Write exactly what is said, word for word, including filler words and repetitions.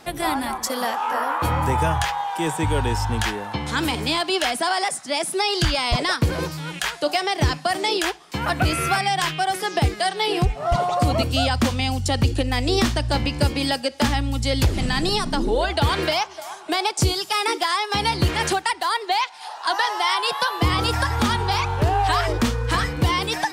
गाना चलाता। देखा कैसे का ड्रेस नहीं किया। हाँ मैंने अभी वैसा वाला स्ट्रेस नहीं लिया है ना, तो क्या मैं रैपर नहीं हूँ और डिस वाले रैपरों से बेटर नहीं हूँ। खुद की आंखों में ऊंचा दिखना नहीं आता, कभी कभी लगता है मुझे लिखना नहीं आता। होल्ड ऑन बे, मैंने चिल कहना गाया, मैंने लिखा छोटा डॉन बे। अबे मैं नहीं तो मैं नहीं तो